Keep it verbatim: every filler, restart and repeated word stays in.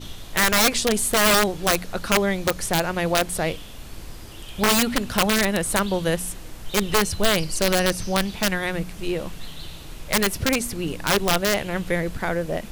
And I actually sell like a coloring book set on my website where you can color and assemble this in this way so that it's one panoramic view. And it's pretty sweet. I love it, and I'm very proud of it.